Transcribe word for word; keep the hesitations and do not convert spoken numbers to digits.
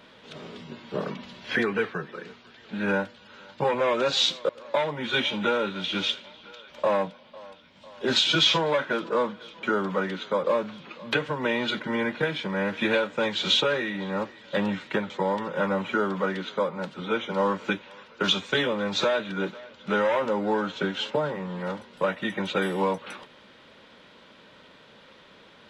uh, feel differently. Yeah. Well, no, that's all a musician does is just, uh, it's just sort of like a, uh, sure everybody gets caught, uh, different means of communication, man. If you have things to say, you know, and you can form, and I'm sure everybody gets caught in that position, or if the, there's a feeling inside you that there are no words to explain, you know, like you can say, well,